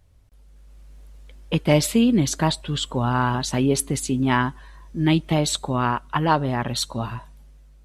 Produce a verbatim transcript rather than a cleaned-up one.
Eta ezin eskastuzkoa, saihestezina, nahitaezkoa, halabeharrezkoa.